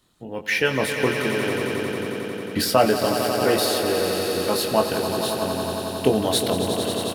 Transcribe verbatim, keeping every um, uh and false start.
Вообще, насколько писали там в прессе, рассматривалось там, кто у нас там